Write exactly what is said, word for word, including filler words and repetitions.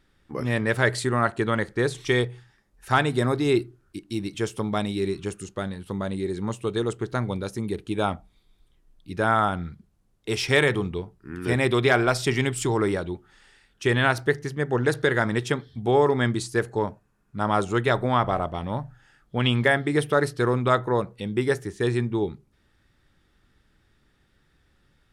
Ναι, έφαγε ξύλων αρκετών εχθές και φάνηκε ότι και στον πανηγυρισμό στο τέλος που ήταν κοντά στην κερκίδα ήταν εσχέρετον το. Ναι. Φαίνεται ότι αλλάζει και η ψυχολογία του. Και είναι ένας παίκτης με πολλές περγαμινές και μπορούμε πιστεύω να μας δω και ακόμα παραπάνω. Ο Νιγκά εμπήκε στο αριστερό του άκρο, εμπήκε στη θέση του